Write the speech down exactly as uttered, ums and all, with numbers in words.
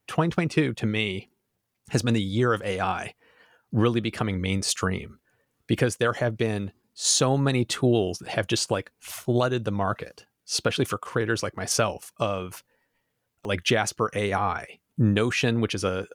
twenty twenty-two to me has been the year of A I really becoming mainstream, because there have been so many tools that have just like flooded the market, especially for creators like myself, of like Jasper A I, Notion, which is a